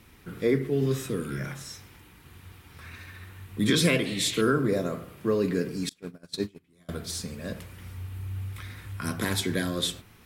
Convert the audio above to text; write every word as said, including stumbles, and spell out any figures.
April the third. Yes. We just had Easter. We had a really good Easter message, if you haven't seen it. Uh, Pastor Dallas